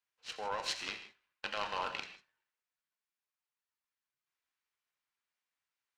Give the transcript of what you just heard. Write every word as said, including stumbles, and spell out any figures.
Swarovski, and Armani.